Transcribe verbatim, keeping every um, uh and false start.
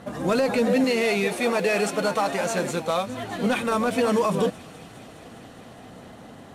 ولكن بالنهاية في مدارس بدها تعطي أساتذتها ونحن ما فينا نوقف ضد